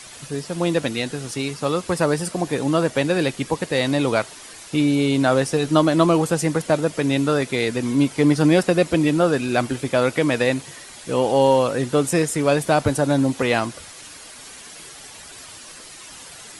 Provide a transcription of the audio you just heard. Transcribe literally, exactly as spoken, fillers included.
Se dice muy independientes así, solo pues a veces como que uno depende del equipo que te dé en el lugar. Y a veces no me, no me gusta siempre estar dependiendo de que de mi, que mi sonido esté dependiendo del amplificador que me den. O, o entonces igual estaba pensando en un preamp.